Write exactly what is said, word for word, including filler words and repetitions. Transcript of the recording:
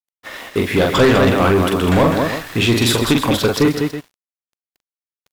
Et puis après, j'en ai parlé autour de moi, et j'ai été surpris de constater